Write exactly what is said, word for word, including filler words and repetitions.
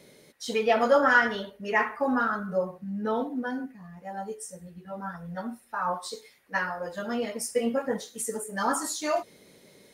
Ci vediamo domani, mi raccomando, non mancare alla lezione di domani, não falte na aula de amanhã, que é super importante. E se você não assistiu,